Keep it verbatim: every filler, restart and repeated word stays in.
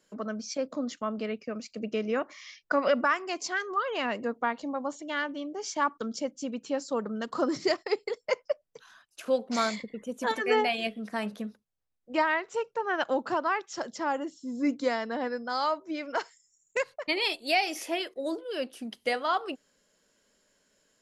bana bir şey konuşmam gerekiyormuş gibi geliyor. Ben geçen var ya Gökberk'in babası geldiğinde şey yaptım, ChatGPT'ye sordum ne konuşabilir. Çok mantıklı. ChatGPT benim en yakın kankim. Gerçekten hani o kadar ça- çaresizlik yani hani ne yapayım. Hani ya şey olmuyor çünkü devamı